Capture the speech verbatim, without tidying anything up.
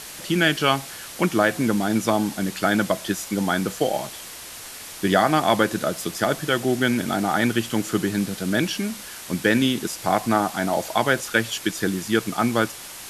Teenager und leiten gemeinsam eine kleine Baptistengemeinde vor Ort. Biljana arbeitet als Sozialpädagogin in einer Einrichtung für behinderte Menschen und Benny ist Partner einer auf Arbeitsrecht spezialisierten Anwalts-